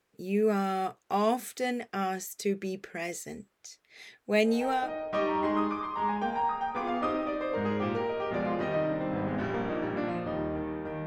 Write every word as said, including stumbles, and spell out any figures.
You are often asked to be present when you are